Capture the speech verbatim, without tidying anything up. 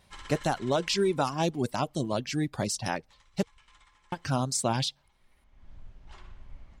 Get that luxury vibe without the luxury price tag. hip dot com slash